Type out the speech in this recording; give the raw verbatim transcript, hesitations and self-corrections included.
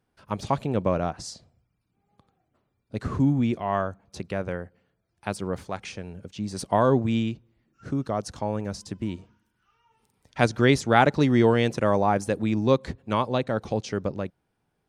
I'm talking about us. Like who we are together as a reflection of Jesus. Are we who God's calling us to be? Has grace radically reoriented our lives that we look not like our culture, but like